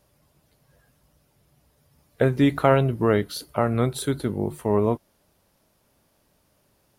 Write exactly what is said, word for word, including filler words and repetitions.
Eddy current brakes are not suitable for local